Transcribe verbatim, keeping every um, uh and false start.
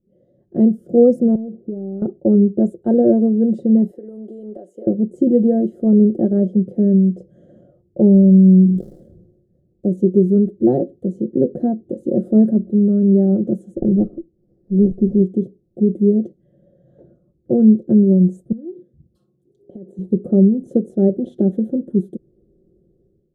ein frohes neues Jahr und dass alle eure Wünsche in Erfüllung gehen, dass ihr eure Ziele, die ihr euch vornehmt, erreichen könnt und dass ihr gesund bleibt, dass ihr Glück habt, dass ihr Erfolg habt im neuen Jahr und dass es einfach richtig, richtig gut wird. Und ansonsten herzlich willkommen zur zweiten Staffel von Puste.